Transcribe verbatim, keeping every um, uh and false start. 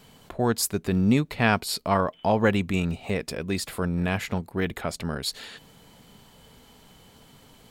reports that the new caps are already being hit, at least for National Grid customers.